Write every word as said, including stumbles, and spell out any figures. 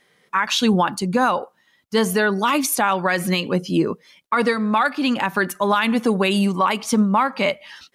actually want to go? Does their lifestyle resonate with you? Are their marketing efforts aligned with the way you like to market?